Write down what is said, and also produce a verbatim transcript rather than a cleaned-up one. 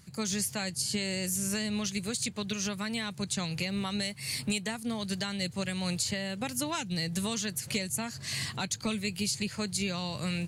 korzystać z możliwości podróżowania pociągiem. Mamy niedawno oddany po remoncie bardzo ładny dworzec w Kielcach, aczkolwiek jeśli chodzi o